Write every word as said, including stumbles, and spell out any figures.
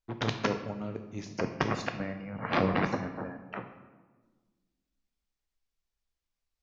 Food of the owner is the best menu for San Juan.